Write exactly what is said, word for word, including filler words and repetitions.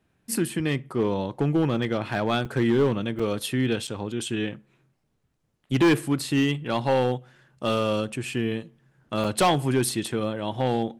第一次去那个公共的那个海湾可以游泳的那个区域的时候，就是一对夫妻，然后呃就是呃丈夫就骑车，然后